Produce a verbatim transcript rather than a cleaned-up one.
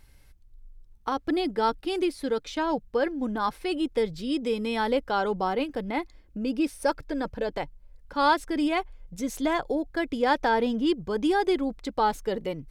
अपने गाह्कें दी सुरक्षा उप्पर मुनाफे गी तरजीह् देने आह्‌ले कारोबारें कन्नै मिगी सख्त नफरत ऐ, खास करियै जिसलै ओह् घटिया तारें गी बधिया दे रूप च पास करदे न।